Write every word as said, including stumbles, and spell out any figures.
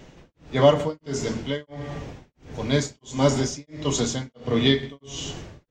llevar fuentes de empleo con estos más de ciento sesenta proyectos